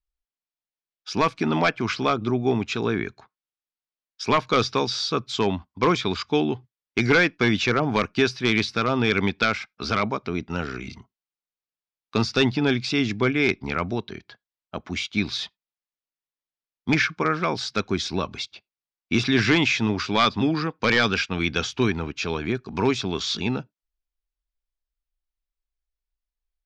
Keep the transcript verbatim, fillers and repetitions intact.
Славкина мать ушла к другому человеку. Славка остался с отцом, бросил школу, играет по вечерам в оркестре ресторана «Эрмитаж», зарабатывает на жизнь. Константин Алексеевич болеет, не работает, опустился. Миша поражался такой слабости. Если женщина ушла от мужа, порядочного и достойного человека, бросила сына,